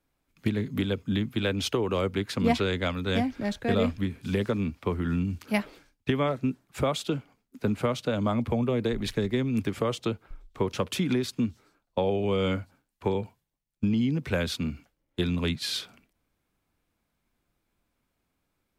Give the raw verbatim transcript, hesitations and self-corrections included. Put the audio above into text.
Vi lader, vi, lader, vi lader den stå et øjeblik, som ja. man sagde i gamle dage. Ja, lad os gøre Eller det. vi lægger den på hylden. Ja. Det var den første, den første af mange punkter i dag, vi skal igennem. Det første på top ti-listen, og øh, på niende pladsen, Ellen Riis.